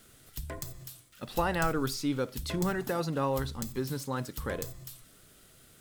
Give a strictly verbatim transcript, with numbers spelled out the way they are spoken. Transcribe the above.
Apply now to receive up to two hundred thousand dollars on business lines of credit.